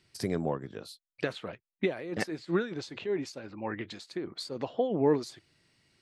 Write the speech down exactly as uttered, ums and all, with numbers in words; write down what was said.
investing in mortgages. That's right. Yeah, it's it's really the security side of the mortgages too. So the whole world is